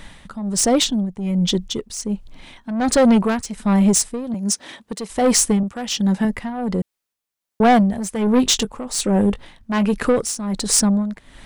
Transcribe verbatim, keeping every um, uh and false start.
conversation with the injured gypsy, and not only gratify his feelings, but efface the impression of her cowardice. When, as they reached a crossroad, Maggie caught sight of someone